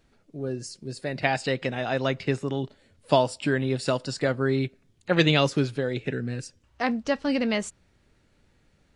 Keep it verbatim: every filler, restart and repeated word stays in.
was was fantastic, and I, I liked his little false journey of self-discovery. Everything else was very hit or miss. I'm definitely going to miss